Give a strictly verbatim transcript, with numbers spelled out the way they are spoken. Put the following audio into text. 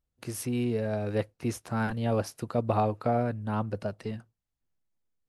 किसी अ, व्यक्ति स्थान या वस्तु का भाव का नाम बताते हैं।